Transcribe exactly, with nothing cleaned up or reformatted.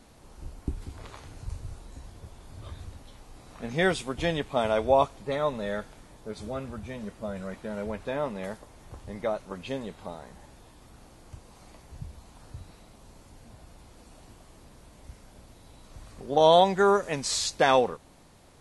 And here's Virginia pine. I walked down there. There's one Virginia pine right there, and I went down there and got Virginia pine. Longer and stouter.